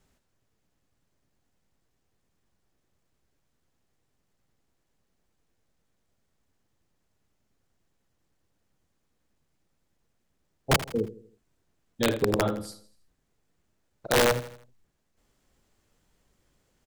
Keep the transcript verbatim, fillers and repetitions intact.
Evet, evet, doğru haklısın. Ee,